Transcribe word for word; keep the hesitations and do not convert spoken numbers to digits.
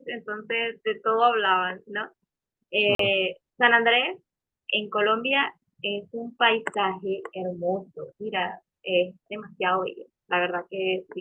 entonces de todo hablaban, ¿no? Eh, San Andrés, en Colombia, es un paisaje hermoso, mira, es demasiado bello. La verdad que